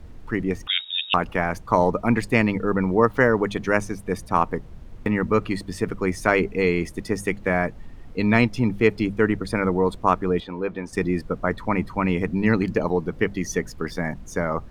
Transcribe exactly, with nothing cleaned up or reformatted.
previous podcast called Understanding Urban Warfare, which addresses this topic. In your book, you specifically cite a statistic that in nineteen fifty, thirty percent of the world's population lived in cities, but by twenty twenty, it had nearly doubled to fifty-six percent. So